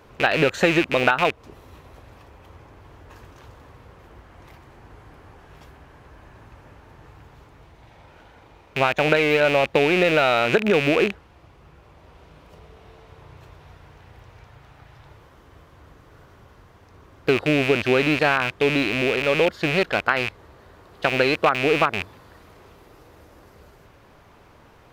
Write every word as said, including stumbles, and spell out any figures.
lại được xây dựng bằng đá hộc. Và trong đây nó tối nên là rất nhiều muỗi. Từ khu vườn chuối đi ra, tôi bị muỗi nó đốt sưng hết cả tay. Trong đấy toàn muỗi vằn.